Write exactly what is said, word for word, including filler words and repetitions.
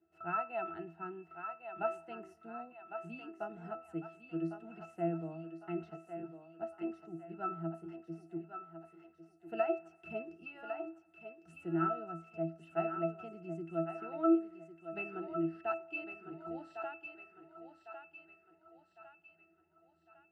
Frage am Anfang, was denkst du, wie barmherzig würdest du dich selber einschätzen? Was denkst du, wie barmherzig bist du? Vielleicht kennt ihr das Szenario, was ich gleich beschreibe, vielleicht kennt ihr die Situation, wenn man in eine Stadt geht, in eine Großstadt,